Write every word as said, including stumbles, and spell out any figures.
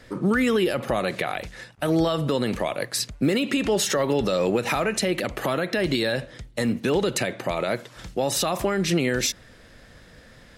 Really a product guy. I love building products. Many people struggle, though, with how to take a product idea and build a tech product, while software engineers